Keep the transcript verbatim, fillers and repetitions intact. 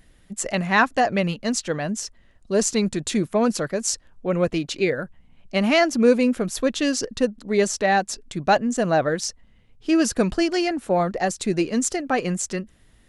and half that many instruments, listening to two phone circuits, one with each ear, and hands moving from switches to rheostats to buttons and levers, he was completely informed as to the instant-by-instant